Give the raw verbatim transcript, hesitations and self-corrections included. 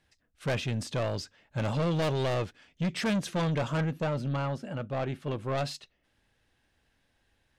fresh installs, and a whole lot of love, you transformed one hundred thousand miles and a body full of rust